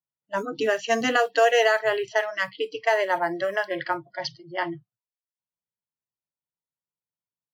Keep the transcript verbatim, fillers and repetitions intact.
La motivación del autor era realizar una crítica del abandono del campo castellano.